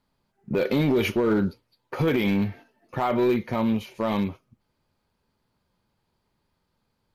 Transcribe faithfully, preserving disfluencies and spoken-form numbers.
The English word pudding probably comes from